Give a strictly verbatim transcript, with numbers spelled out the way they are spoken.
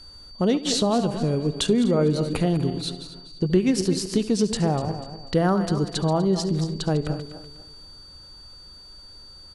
On each side of her were two rows of candles, the biggest as thick as a tower, down to the tiniest little taper.